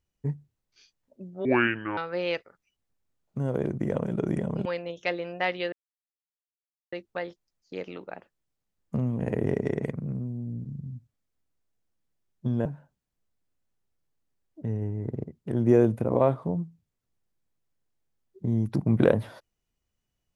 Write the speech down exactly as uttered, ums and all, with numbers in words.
Bueno, a ver, A ver, dígamelo, dígamelo. como en el calendario de, de cualquier lugar. Mm, eh, mm, la, eh, el día del trabajo y tu cumpleaños.